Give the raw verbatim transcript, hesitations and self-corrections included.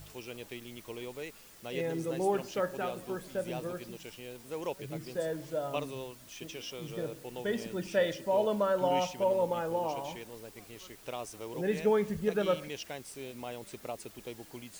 tworzenie tej linii kolejowej na jednym z najstromszych podjazdów i zjazdów jednocześnie w Europie. Tak więc bardzo się cieszę, że ponownie follow my law, follow my law. Jedną z najpiękniejszych tras w Europie. Jak i mieszkańcy mający pracę tutaj w okolicy